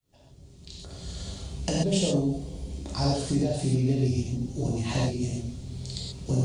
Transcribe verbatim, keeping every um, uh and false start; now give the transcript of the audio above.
البشر على اختلاف مللهم ونحالهم